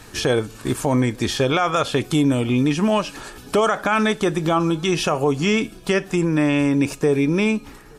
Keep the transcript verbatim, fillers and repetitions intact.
Ξέρετε, η φωνή της Ελλάδας, εκεί είναι ο ελληνισμός. Τώρα κάνε και την κανονική εισαγωγή και την ε, νυχτερινή